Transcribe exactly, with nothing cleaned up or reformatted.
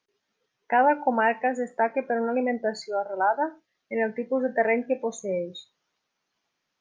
Cada comarca es destaca per una alimentació arrelada en el tipus de terreny que posseeix.